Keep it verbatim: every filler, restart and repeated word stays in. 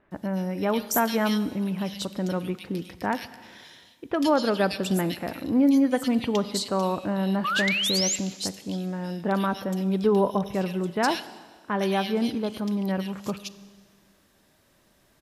Ja ustawiam, Michał potem robi klik, tak? I to była droga przez mękę. Nie, nie zakończyło się to na szczęście jakimś takim dramatem i nie było ofiar w ludziach, ale ja wiem, ile to mnie nerwów kosztuje.